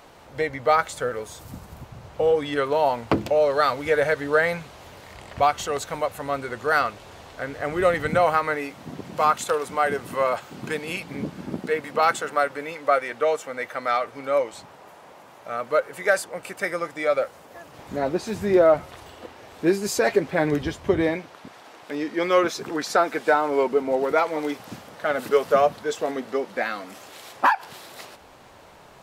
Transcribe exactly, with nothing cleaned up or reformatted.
baby box turtles all year long, all around. We get a heavy rain, box turtles come up from under the ground. And, and we don't even know how many box turtles might have uh, been eaten. Baby box turtles might have been eaten by the adults when they come out, who knows. Uh, but if you guys want to take a look at the other. Now this is the, uh, this is the second pen we just put in. And you, you'll notice we sunk it down a little bit more. Where that one we kind of built up, this one we built down.